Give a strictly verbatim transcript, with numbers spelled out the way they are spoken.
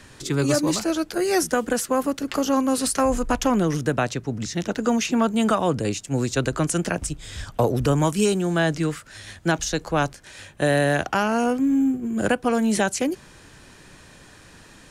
Ja słowa? myślę, że to jest dobre słowo, tylko że ono zostało wypaczone już w debacie publicznej, dlatego musimy od niego odejść, mówić o dekoncentracji, o udomowieniu mediów na przykład, a repolonizacja nie